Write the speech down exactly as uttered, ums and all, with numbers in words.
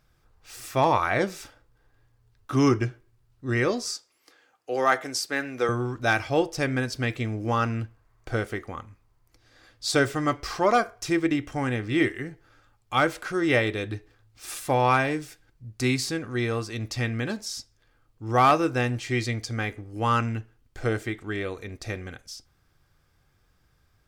five good reels, or I can spend the that whole ten minutes making one perfect one. So from a productivity point of view, I've created five decent reels in ten minutes rather than choosing to make one perfect reel in ten minutes.